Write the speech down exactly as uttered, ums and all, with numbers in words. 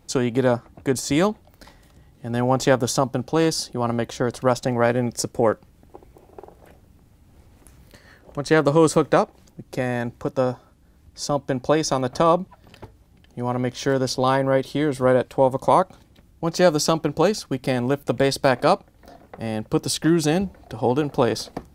so you get a good seal. And then once you have the sump in place, you want to make sure it's resting right in its support. Once you have the hose hooked up, we can put the sump in place on the tub. You want to make sure this line right here is right at twelve o'clock. Once you have the sump in place, we can lift the base back up and put the screws in to hold it in place.